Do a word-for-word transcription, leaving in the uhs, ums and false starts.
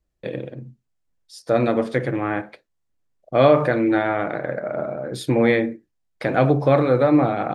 آه، استنى بفتكر معاك. اه كان آه، اسمه ايه؟ كان ابو كارل ده ما